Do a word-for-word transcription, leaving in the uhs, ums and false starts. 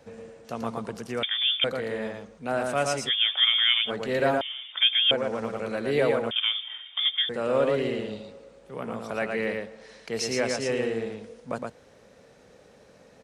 está más competitiva que nada es fácil, cualquiera. Bueno, bueno para la liga, bueno para el espectador y, y bueno, ojalá que, que siga así.